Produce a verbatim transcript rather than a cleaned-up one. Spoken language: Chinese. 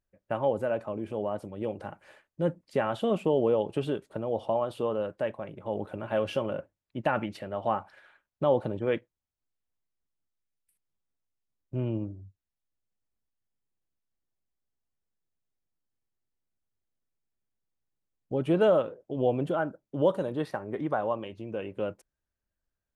然后我再来考虑说我要怎么用它。那假设说我有，就是可能我还完所有的贷款以后，我可能还有剩了一大笔钱的话，那我可能就会，嗯我觉得我们就按我可能就想一个一百万美金的一个